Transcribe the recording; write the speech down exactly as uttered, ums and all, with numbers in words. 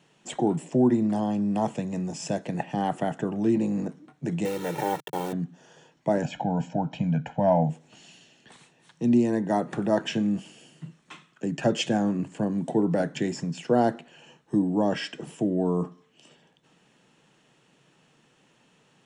scored forty-nine nothing in the second half after leading the game at halftime by a score of fourteen to twelve. Indiana got production, a touchdown from quarterback Jason Strack, who rushed for